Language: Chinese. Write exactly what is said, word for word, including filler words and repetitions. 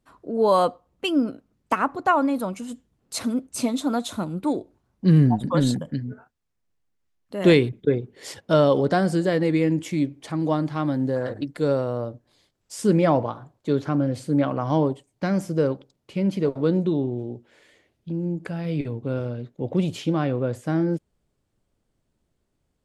我并达不到那种就是诚虔诚的程度，嗯说是，嗯嗯。对，对对，呃，我当时在那边去参观他们的一个寺庙吧，就是他们的寺庙，然后当时的天气的温度应该有个，我估计起码有个三